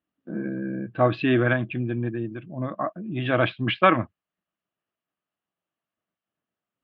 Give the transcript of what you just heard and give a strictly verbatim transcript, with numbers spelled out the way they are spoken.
E, tavsiyeyi veren kimdir, ne değildir? Onu a iyice araştırmışlar mı?